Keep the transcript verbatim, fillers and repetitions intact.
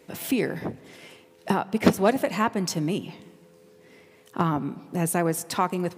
fear. Uh, because what if it happened to me? Um, as I was talking with